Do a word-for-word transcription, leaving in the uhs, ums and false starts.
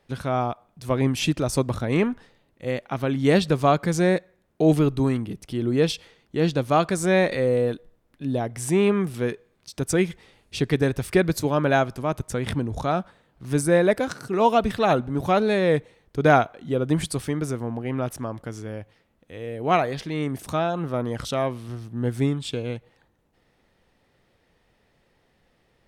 יש לך דברים שיט לעשות בחיים, אבל יש דבר כזה overdoing it, כאילו יש, יש דבר כזה להגזים, ושאתה צריך, שכדי לתפקד בצורה מלאה וטובה, אתה צריך מנוחה, וזה לקח לא רע בכלל, במיוחד ל, אתה יודע, ילדים שצופים בזה ואומרים לעצמם כזה, וואלה, יש לי מבחן, ואני עכשיו מבין ש...